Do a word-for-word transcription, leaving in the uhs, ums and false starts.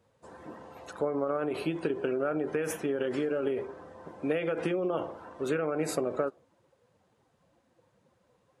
tako imenovani hitri preliminarni testi reagirali negativno oziroma niso nakazali